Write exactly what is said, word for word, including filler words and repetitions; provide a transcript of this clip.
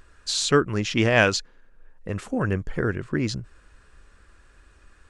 Certainly she has, and for an imperative reason.